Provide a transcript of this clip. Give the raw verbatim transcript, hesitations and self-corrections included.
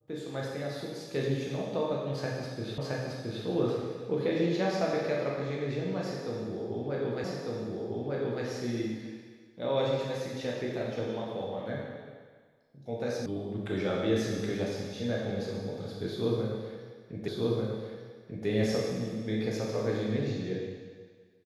Pessoa, mas tem assuntos que a gente não toca com certas pessoas, com certas pessoas, porque a gente já sabe que a troca de energia não vai ser tão boa, ou vai, ou vai ser tão boa, ou vai, ou vai ser, ou a gente vai se sentir afetado de alguma forma, né? Acontece do, do que eu já vi, assim, do que eu já senti, né, conversando com outras pessoas, né, tem pessoas, né, e tem essa, meio que essa troca de energia.